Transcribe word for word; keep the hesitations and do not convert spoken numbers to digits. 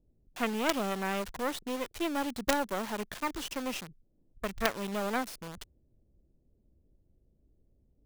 Henrietta and I, of course, knew that Fiammetta de Belvoir had accomplished her mission, but apparently no one else knew it.